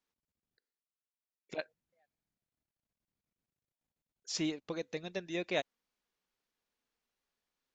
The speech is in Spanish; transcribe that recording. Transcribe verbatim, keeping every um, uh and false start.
Cla- Sí, porque tengo entendido que hay,